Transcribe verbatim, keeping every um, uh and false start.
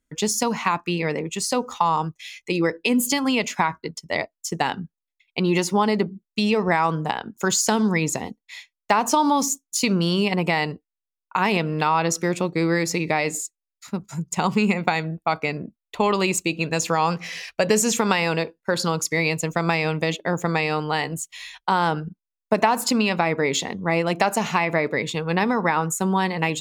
just so happy or they were just so calm that you were instantly attracted to their, to them and you just wanted to be around them for some reason. That's almost to me, and again, I am not a spiritual guru, so you guys tell me if I'm fucking totally speaking this wrong, but this is from my own personal experience and from my own vision or from my own lens. Um, but that's to me a vibration, right? Like that's a high vibration. When I'm around someone and I